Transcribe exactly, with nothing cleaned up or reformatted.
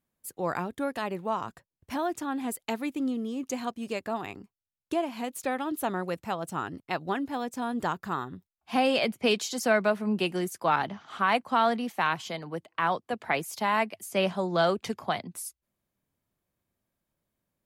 or outdoor guided walk, Peloton has everything you need to help you get going. Get a head start on summer with Peloton at one peloton dot com. Hey, it's Paige DeSorbo from Giggly Squad. High quality fashion without the price tag. Say hello to Quince.